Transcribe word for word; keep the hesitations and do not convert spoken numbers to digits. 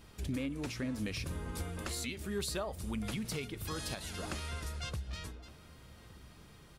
manual transmission. See it for yourself when you take it for a test drive.